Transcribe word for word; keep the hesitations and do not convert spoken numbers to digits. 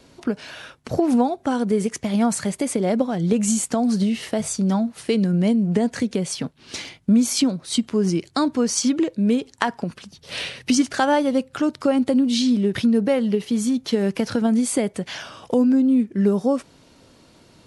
prouvant par des expériences restées célèbres l'existence du fascinant phénomène d'intrication. Mission supposée impossible, mais accomplie. Puis il travaille avec Claude Cohen-Tanucci, le prix Nobel de physique quatre-vingt-dix-sept. Au menu, le refus